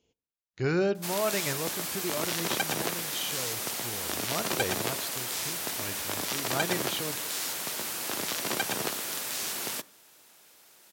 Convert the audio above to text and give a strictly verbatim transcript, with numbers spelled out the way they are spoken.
Good morning and welcome to the Automation Morning Show for Monday, March thirteenth, twenty twenty-three. My name is Sean.